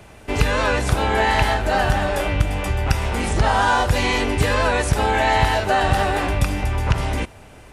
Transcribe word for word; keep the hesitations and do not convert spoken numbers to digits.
Endures forever. His love endures forever.